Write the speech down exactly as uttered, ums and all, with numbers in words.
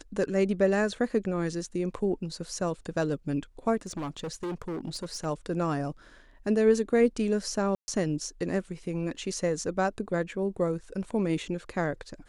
that Lady Bellairs recognises the importance of self-development quite as much as the importance of self-denial, and there is a great deal of sound sense in everything that she says about the gradual growth and formation of character.